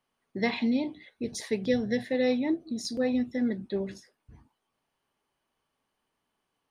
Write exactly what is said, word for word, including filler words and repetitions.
D aḥnin, yettfeggiḍ d afrayen, yesswayen tameddurt.